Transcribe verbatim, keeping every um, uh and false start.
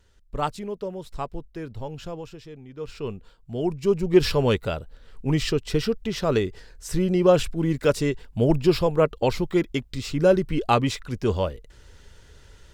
প্রাচীনতম স্থাপত্যের ধ্বংসাবশেষের নিদর্শন মৌর্য যুগের সময়কার। উনিশশো ছেষট্টি সালে শ্রীনিবাসপুরীর কাছে মৌর্য সম্রাট অশোকের একটি শিলালিপি আবিষ্কৃত হয়।